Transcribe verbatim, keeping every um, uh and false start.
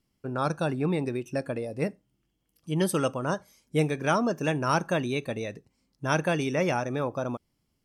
நாற்காலியும் எங்கள் வீட்டில் கிடையாது. இன்னும் சொல்லப்போனால் எங்கள் கிராமத்தில் நாற்காலியே கிடையாது. நாற்காலியில் யாருமே உட்கார மாட்டாங்க.